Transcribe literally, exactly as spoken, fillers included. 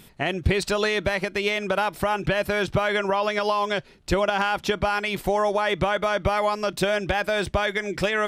And Pistolier back at the end, but up front, Bathurst Bogan rolling along. Two and a half, Chobani, four away, Bobo Bo on the turn. Bathurst Bogan clear of